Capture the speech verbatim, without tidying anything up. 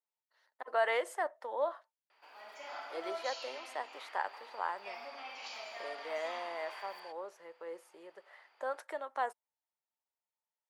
Agora esse ator, ele já tem um certo status lá, né? Ele é famoso, reconhecido, tanto que no passado